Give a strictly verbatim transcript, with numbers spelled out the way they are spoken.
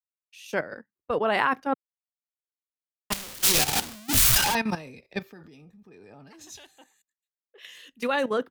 Sure, but would I act on Yeah, I might, if we're being completely honest. Do I look